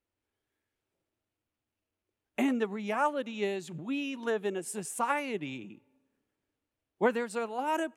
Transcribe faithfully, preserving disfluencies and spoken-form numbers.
And the reality is we live in a society where there's a lot of